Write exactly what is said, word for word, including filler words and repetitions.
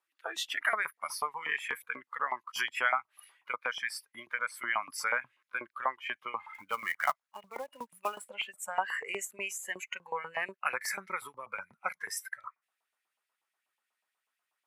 To jest ciekawe, wpasowuje się w ten krąg życia. To też jest interesujące. Ten krąg się tu domyka. Arboretum w Wolestraszycach jest miejscem szczególnym. Aleksandra Zuba-Ben, artystka.